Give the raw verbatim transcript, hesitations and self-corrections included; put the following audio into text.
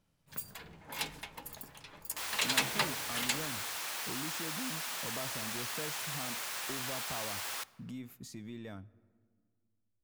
Na so and when Olusegun Obasanjo first hand over power give civilian.